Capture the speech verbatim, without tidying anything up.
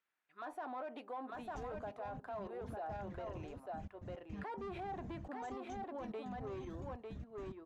Masa moro digom bijuyo kata kao rusa to berlima. Kadi her dhi kuma nigi kuonde yueyo.